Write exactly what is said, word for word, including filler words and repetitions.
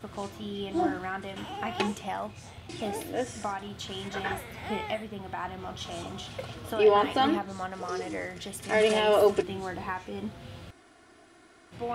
difficulty and we're around him, I can tell his body changes, his, everything about him will change. So you want some? We have him on a monitor just in case something were to happen.